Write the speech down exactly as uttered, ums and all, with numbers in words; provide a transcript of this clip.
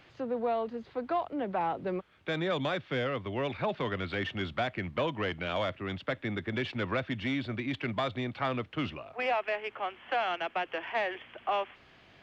of the world has forgotten about them. Danielle, my fare of the World Health Organization is back in Belgrade now after inspecting the condition of refugees in the eastern Bosnian town of Tuzla. We are very concerned about the health of